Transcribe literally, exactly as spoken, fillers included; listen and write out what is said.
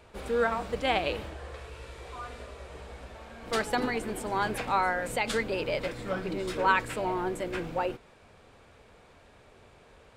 throughout the day. For some reason, salons are segregated between black salons and white.